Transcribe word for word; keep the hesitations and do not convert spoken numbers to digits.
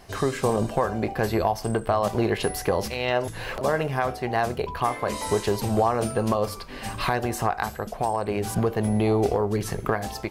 Crucial and important because you also develop leadership skills and learning how to navigate conflict, which is one of the most highly sought after qualities with a new or recent grad speaker.